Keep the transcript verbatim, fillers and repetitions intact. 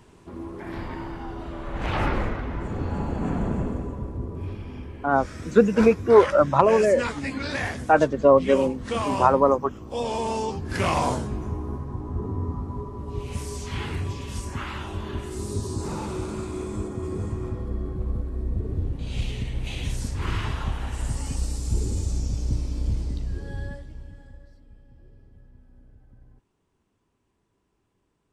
আহ, যদি তুমি একটু আহ, ভালো বলে There's nothing left. কাটাতে চাও, You're যেমন একটু ভালো gone. ভালো হোটেল। All gone.